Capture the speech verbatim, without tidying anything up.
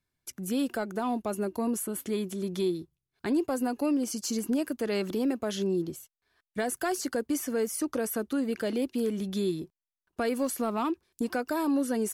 где и когда он познакомился с леди Лигей. Они познакомились и через некоторое время поженились. Рассказчик описывает всю красоту и великолепие Лигеи. По его словам, никакая муза не